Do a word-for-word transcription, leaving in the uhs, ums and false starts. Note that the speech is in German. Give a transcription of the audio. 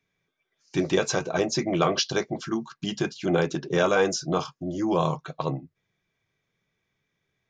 Den derzeit einzigen Langstreckenflug bietet United Airlines nach Newark an.